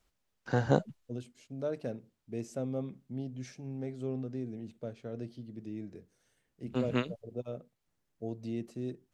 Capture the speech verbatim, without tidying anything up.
Hı hı. Alışmışım derken beslenmemi düşünmek zorunda değildim. İlk başlardaki gibi değildi. İlk Hı hı. başlarda o diyeti